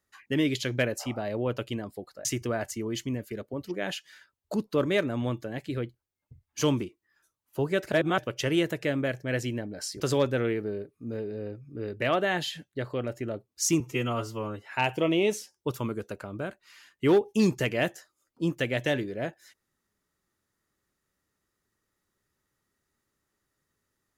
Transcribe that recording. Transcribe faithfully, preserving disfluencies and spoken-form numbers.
de mégiscsak Berec hibája volt, aki nem fogta. Szituáció is, mindenféle pontrugás. Kuttor miért nem mondta neki, hogy Zsombi, fogjad Krebmát, vagy cseréljetek embert, mert ez így nem lesz jó. Az oldalról jövő beadás gyakorlatilag szintén az van, hogy hátra néz, ott van mögötte Camber, jó, integet, integet előre,